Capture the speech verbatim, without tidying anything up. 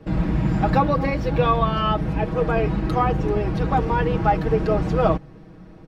A couple of days ago, uh, I put my car through and it took my money, but I couldn't go through.